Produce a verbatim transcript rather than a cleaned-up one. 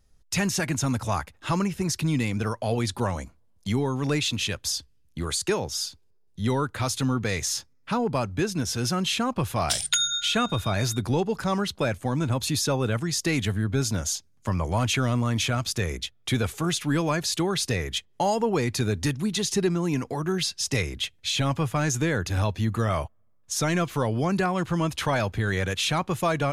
Ten seconds on the clock. How many things can you name that are always growing? Your relationships, your skills, your customer base. How about businesses on Shopify? Shopify is the global commerce platform that helps you sell at every stage of your business. From the launch your online shop stage, to the first real-life store stage, all the way to the did we just hit a million orders stage. Shopify's there to help you grow. Sign up for a one dollar per month trial period at shopify dot